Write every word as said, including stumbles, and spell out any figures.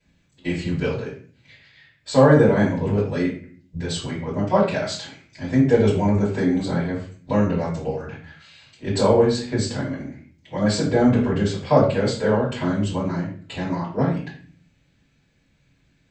if you build it. Sorry that I am a little bit late this week with my podcast. I think that is one of the things I have learned about the Lord. It's always His timing. When I sit down to produce a podcast, there are times when I cannot write.